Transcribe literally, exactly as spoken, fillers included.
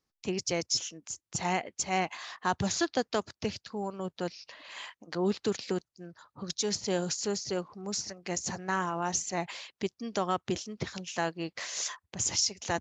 тэгж ажиллана. Цай цай а бусад одоо бүтээгдэхүүнүүд бол ингээ үйлдвэрлэлүүд нь хөгжөөсөө өсөөсөө хүмүүс ингээ санаа аваасаа бидэнд байгаа бэлэн технологиг бас ашиглаад